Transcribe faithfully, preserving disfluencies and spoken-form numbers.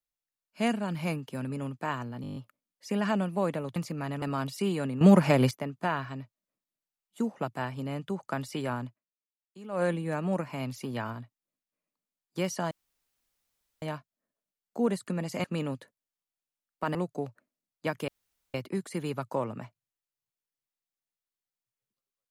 Herran henki on minun päälläni, sillä hän on voidellut ensimmäinen maan Sionin murheellisten päähän, juhlapäähineen tuhkan sijaan, iloöljyä murheen sijaan. Jesaja, kuudeskymmenes minut, pane luku, jakeet yksi kolme.